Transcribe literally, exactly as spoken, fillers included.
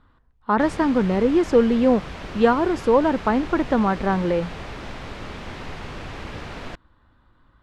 அரசாங்கம் நிறைய சொல்லியும் யாரும் சோலார் பயன்படுத்த மாட்றாங்களே.